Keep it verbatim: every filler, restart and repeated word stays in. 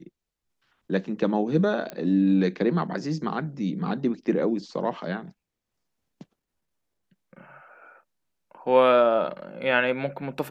لكن كموهبه ال- كريم عبد العزيز معدي معدي بكتير قوي الصراحه يعني. هو يعني ممكن متفق